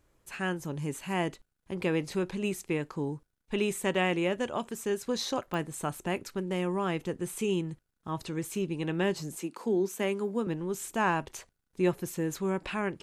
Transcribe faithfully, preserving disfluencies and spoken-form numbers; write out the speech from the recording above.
hands on his head, and go into a police vehicle. Police said earlier that officers were shot by the suspect when they arrived at the scene, after receiving an emergency call saying a woman was stabbed. The officers were apparently